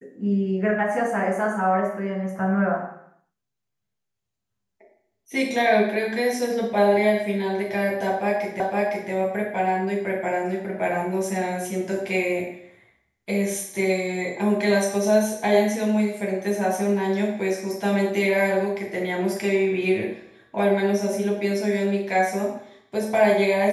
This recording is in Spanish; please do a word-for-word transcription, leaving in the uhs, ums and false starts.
y gracias a esas ahora estoy en esta nueva. Sí, claro, creo que eso es lo padre al final de cada etapa, que te, que te va preparando y preparando y preparando. O sea, siento que, este, aunque las cosas hayan sido muy diferentes hace un año, pues justamente era algo que teníamos que vivir, o al menos así lo pienso yo en mi caso, pues para llegar a